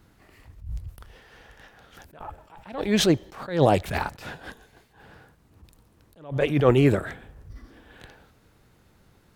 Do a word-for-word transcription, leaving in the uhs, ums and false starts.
Now, I don't usually pray like that. And I'll bet you don't either.